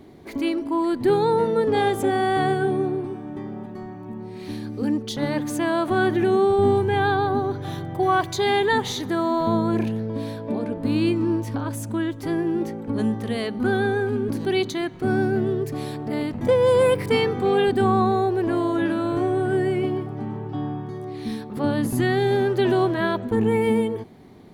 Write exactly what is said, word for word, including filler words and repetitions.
Știm cu Dumnezeu, încerc să văd lumea cu același dor, vorbind, ascultând, întrebând, pricepând, dedic timpul Domnului, văzând lumea prin